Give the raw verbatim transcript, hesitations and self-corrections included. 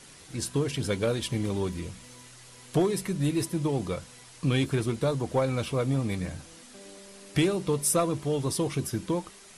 источник загадочной мелодии. Поиски длились недолго, но их результат буквально ошеломил меня. Пел тот самый полузасохший цветок,